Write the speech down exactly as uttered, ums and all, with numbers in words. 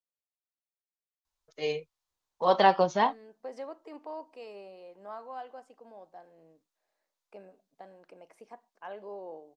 Sí. ¿Otra cosa? Mm, pues llevo tiempo que no hago algo así como tan que m tan que me exija algo